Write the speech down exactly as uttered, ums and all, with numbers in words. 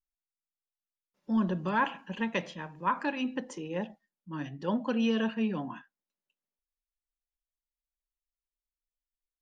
Oan de bar rekket hja wakker yn petear mei in donkerhierrige jonge.